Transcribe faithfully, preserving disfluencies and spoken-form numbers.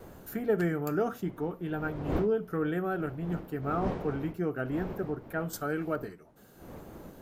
Perfil epidemiológico y la magnitud del problema de los niños quemados por líquido caliente por causa del guatero.